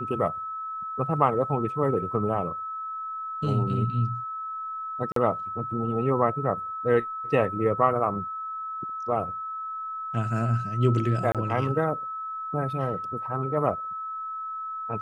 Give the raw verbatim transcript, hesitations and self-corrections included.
คือแบบรัฐบาลก็คงจะช่วยเหลือทุกคนไม่ได้หรอกอืมตรงนี้อืมอืมอาจจะแบบมันจะมีนโยบายที่แบบเออแจกเรือบ้างละลำว่าอ่าฮะอ่าฮะอยู่บนเรือแต่เอาอะไรเงี้ยสุดท้ายมันก็ใช่ใช่สุดท้ายมันก็แบบ